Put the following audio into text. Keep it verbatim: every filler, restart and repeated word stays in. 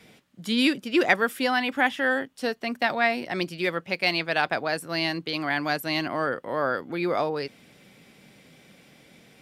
Do you did you ever feel any pressure to think that way? I mean, did you ever pick any of it up at Wesleyan, being around Wesleyan, or or were you always